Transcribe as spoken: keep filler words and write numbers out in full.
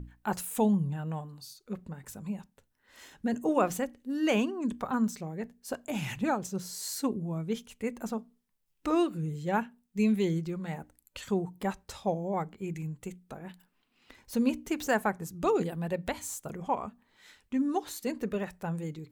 att fånga någons uppmärksamhet. Men oavsett längd på anslaget så är det alltså så viktigt. Alltså börja din video med att kroka tag i din tittare. Så mitt tips är faktiskt börja med det bästa du har. Du måste inte berätta en video